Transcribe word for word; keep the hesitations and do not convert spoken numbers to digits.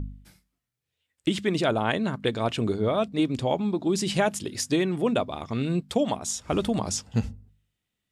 Ich bin nicht allein, habt ihr gerade schon gehört. Neben Torben begrüße ich herzlichst den wunderbaren Thomas. Hallo Thomas.